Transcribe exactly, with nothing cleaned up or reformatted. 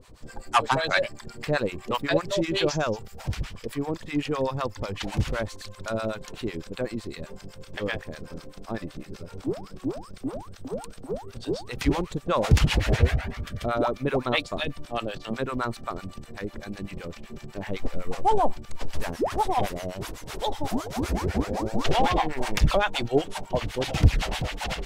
I'll try it. Kelly, if you want to use your health, if you want to use your health potion, you press uh, Q, but don't use it yet. Okay. Okay, I need to use it though. If you want to dodge, okay, uh, middle mouse button. Oh, no, it's not. Middle mouse button, Hake, and then you dodge. The Hake, uh, roll. Down. Come at me, wolf.